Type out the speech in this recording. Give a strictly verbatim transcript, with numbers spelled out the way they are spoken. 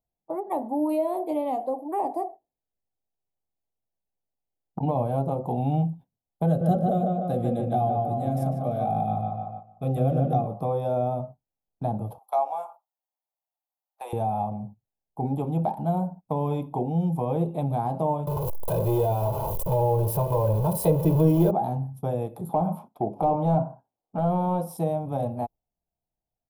Nó rất là vui á, cho nên là tôi cũng rất là thích. Đúng rồi á, tôi cũng rất là thích á, tại vì lần đầu thì nha, xong rồi à, tôi nhớ lần đầu tôi ờ, làm đồ thủ công á, thì à, cũng giống như bạn á, tôi cũng với em gái tôi, tại vì à, ngồi xong rồi nó xem tivi á bạn, về cái khóa học thủ công nha, nó xem về